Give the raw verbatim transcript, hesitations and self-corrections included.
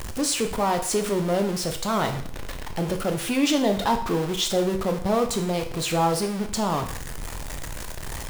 This required several moments of time, and the confusion and uproar which they were compelled to make was rousing the town.